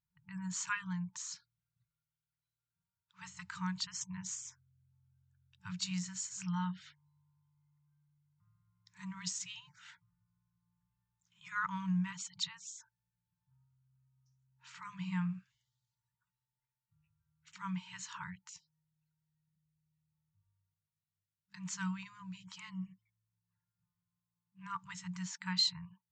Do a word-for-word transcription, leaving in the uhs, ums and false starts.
in the silence with the consciousness of Jesus' love, and receive your own messages from Him, from His heart. And so we will begin not with a discussion,